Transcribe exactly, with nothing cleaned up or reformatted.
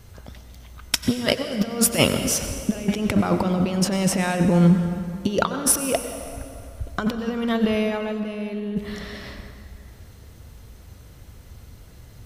You know, it was those things that I think about cuando pienso en ese álbum. Y honestly, antes de terminar de hablar de él,